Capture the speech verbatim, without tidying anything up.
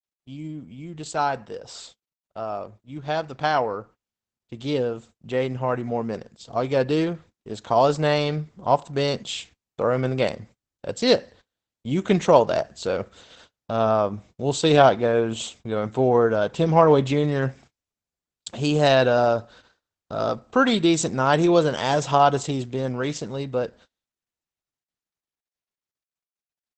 you you decide this. Uh, you have the power to give Jaden Hardy more minutes. All you got to do is call his name off the bench, throw him in the game. That's it. You control that. So um, we'll see how it goes going forward. Uh, Tim Hardaway Junior, he had a, a pretty decent night. He wasn't as hot as he's been recently, but